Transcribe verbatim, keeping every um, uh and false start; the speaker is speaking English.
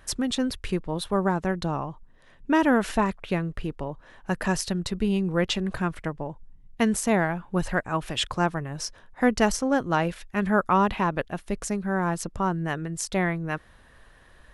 Asmundsen's pupils were rather dull, matter-of-fact young people, accustomed to being rich and comfortable, and Sarah, with her elfish cleverness, her desolate life, and her odd habit of fixing her eyes upon them and staring them